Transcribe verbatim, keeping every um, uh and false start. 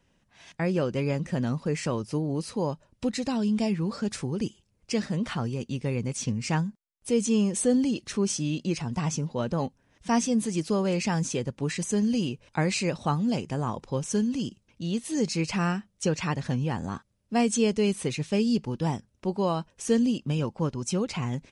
而有的人可能会手足无措，不知道应该如何处理，这很考验一个人的情商。最近孙俪出席一场大型活动，发现自己座位上写的不是孙俪，而是黄磊的老婆孙俪，一字之差就差得很远了。外界对此是非议不断，不过孙俪没有过度纠缠，